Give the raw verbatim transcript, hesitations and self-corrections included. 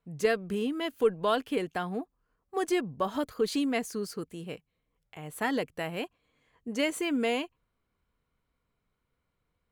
جب بھی میں فٹ بال کھیلتا ہوں مجھے بہت خوشی محسوس ہوتی ہے۔ ایسا لگتا ہے جیسے میں